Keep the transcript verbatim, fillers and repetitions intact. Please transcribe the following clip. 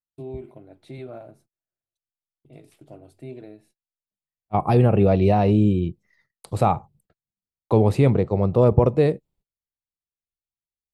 Azul, con las Chivas, este, con los Tigres. Ah, hay una rivalidad ahí, o sea, como siempre, como en todo deporte,